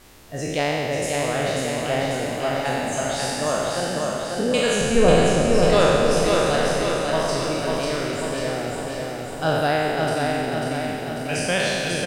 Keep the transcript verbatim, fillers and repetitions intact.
as a game of exploration and a game of like having such scores. It doesn't feel like it's good. It's good. It's good. Like, lots of people here avail of